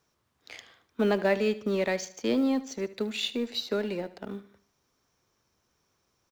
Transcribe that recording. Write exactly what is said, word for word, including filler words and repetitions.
Многолетние растения, цветущие все лето.